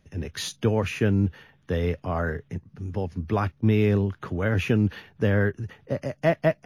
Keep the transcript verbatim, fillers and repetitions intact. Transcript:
in extortion. They are involved in blackmail, coercion. They're